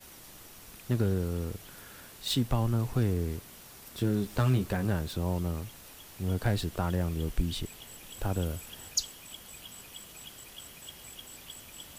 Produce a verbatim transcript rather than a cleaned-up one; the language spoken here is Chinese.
那个细胞呢会，就是当你感染的时候呢，你会开始大量流鼻血，它的